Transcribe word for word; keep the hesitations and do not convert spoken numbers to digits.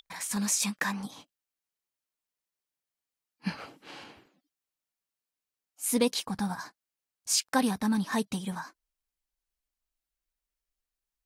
その瞬間に。すべきことは、しっかり頭に入っているわ。